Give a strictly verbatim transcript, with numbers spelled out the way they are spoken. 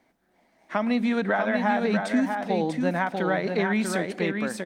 How many of you would rather have a tooth pulled than have to write a research paper?